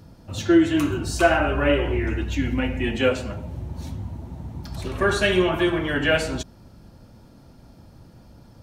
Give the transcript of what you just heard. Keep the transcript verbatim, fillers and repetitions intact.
Screws into the side of the rail here that you make the adjustment. So the first thing you want to do when you're adjusting